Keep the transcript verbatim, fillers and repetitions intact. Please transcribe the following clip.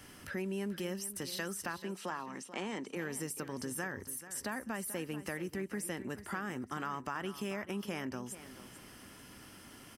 Premium gifts to show-stopping flowers and irresistible desserts. Start by saving thirty-three percent with Prime on all body care and candles.